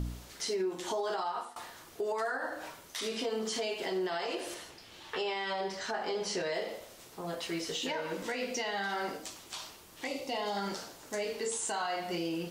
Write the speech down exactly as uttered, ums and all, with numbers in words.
to pull it off, or you can take a knife and cut into it. I'll let Teresa show yep, you. Right down, right down, right beside the